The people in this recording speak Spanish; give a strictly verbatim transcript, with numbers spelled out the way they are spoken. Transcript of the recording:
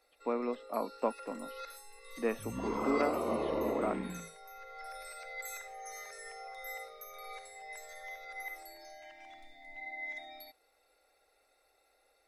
pueblos autóctonos, de su cultura y su moral.